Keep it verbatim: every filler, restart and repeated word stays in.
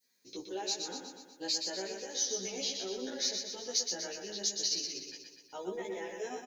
Citoplasma, l'asteroide s'uneix a un receptor d'esteroides específic, a una llarga